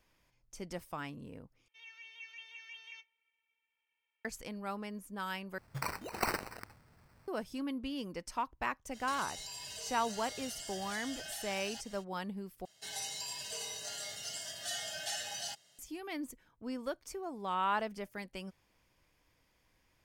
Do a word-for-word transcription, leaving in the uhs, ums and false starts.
to define you. Verse in Romans nine, verse a human being to talk back to God. Shall what is formed say to the one who formed? As humans, we look to a lot of different things.